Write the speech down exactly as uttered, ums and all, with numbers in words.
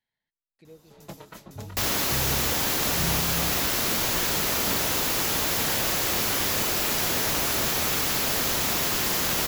Creo que es importante.